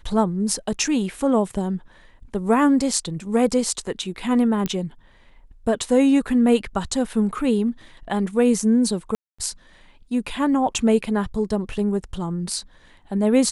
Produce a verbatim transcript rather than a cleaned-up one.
plums, a tree full of them, the roundest and reddest that you can imagine. But though you can make butter from cream and raisins of grapes, you cannot make an apple dumpling with plums, and there is